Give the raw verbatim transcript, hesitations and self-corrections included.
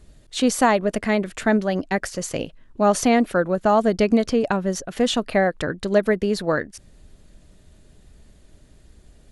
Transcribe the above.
She sighed with a kind of trembling ecstasy, while Sandford, with all the dignity of his official character, delivered these words.